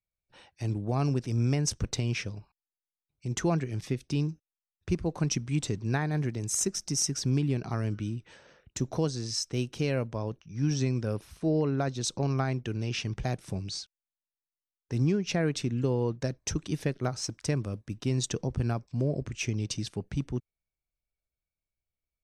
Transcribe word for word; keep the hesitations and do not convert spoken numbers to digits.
and one with immense potential. In two thousand fifteen, people contributed nine hundred sixty-six million R M B to causes they care about using the four largest online donation platforms. The new charity law that took effect last September begins to open up more opportunities for people